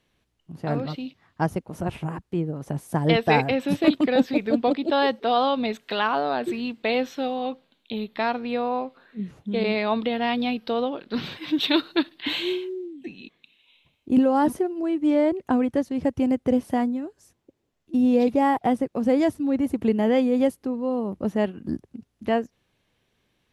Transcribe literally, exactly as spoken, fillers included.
O sea, Oh, no- sí. hace cosas rápido, o sea, Ese, salta. ese es el CrossFit, un poquito de todo mezclado, así, peso, eh, cardio, Ujú. eh, hombre araña y todo. Yo, Mm. sí. Y lo hace muy bien. Ahorita su hija tiene tres años y ella hace, o sea, ella es muy disciplinada y ella estuvo, o sea, r- ya